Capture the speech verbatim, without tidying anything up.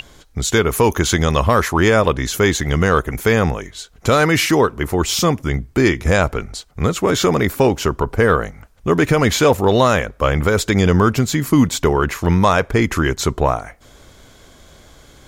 instead of focusing on the harsh realities facing American families. Time is short before something big happens, and that's why so many folks are preparing. They're becoming self-reliant by investing in emergency food storage from My Patriot Supply.